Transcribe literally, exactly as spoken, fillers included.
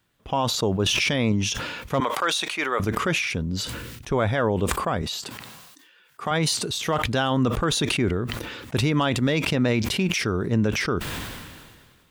Apostle was changed from a persecutor of the Christians to a herald of Christ. Christ struck down the persecutor that he might make him a teacher in the church.